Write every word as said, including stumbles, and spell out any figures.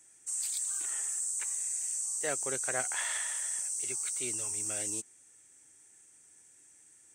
ではこれからミルクティーのお見舞いに